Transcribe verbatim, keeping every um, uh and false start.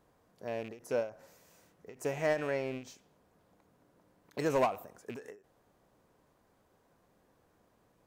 And it's a, it's a hand range. It does a lot of things. It, it,